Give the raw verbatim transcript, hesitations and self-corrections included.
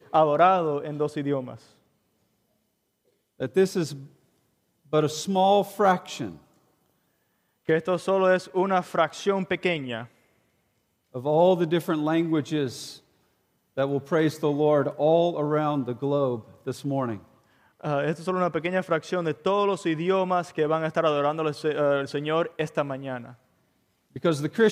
adorado en dos idiomas. That this is but a small fraction. Que esto solo es una fracción pequeña of all the different languages that will praise the Lord all around the globe this morning. Uh, esto es solo una pequeña fracción de todos los idiomas que van a estar adorando al uh, Señor esta mañana. Because the